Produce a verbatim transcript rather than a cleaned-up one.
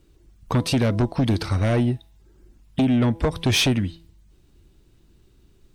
Quand il a beaucoup de travail, il l'emporte chez lui.